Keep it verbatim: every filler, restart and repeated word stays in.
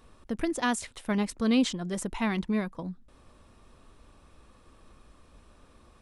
The prince asked for an explanation of this apparent miracle.